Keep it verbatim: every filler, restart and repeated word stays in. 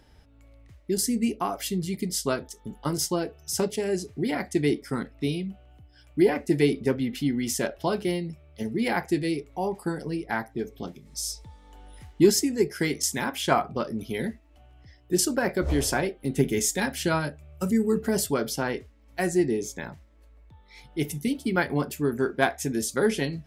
You'll see the options you can select and unselect, such as Reactivate Current Theme, Reactivate W P Reset Plugin, and Reactivate all currently active plugins. You'll see the Create Snapshot button here. This will back up your site and take a snapshot of your WordPress website as it is now. If you think you might want to revert back to this version,